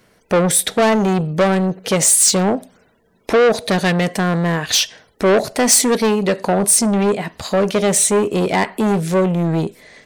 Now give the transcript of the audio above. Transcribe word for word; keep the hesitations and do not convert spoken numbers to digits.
Pose-toi les bonnes questions pour te remettre en marche, pour t'assurer de continuer à progresser et à évoluer.